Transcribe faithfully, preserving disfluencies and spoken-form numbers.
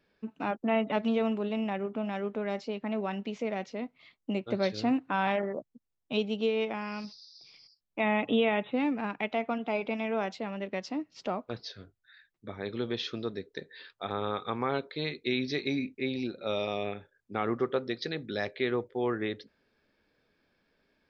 আপনার আপনি যেমন বললেন নারুটো, নারুটোর আছে, এখানে ওয়ান পিসের আছে দেখতে আচ্ছা। পাচ্ছেন। আর এইদিকে আহ আহ, ইয়ে আছে, অ্যাটাক অন টাইটানেরও আছে আমাদের কাছে স্টক। আচ্ছা, বাহ, এগুলো বেশ সুন্দর দেখতে। আহ আমাকে এই যে এই এই আহ নারুটোটা দেখছেন, এই ব্ল্যাকের ওপর রেড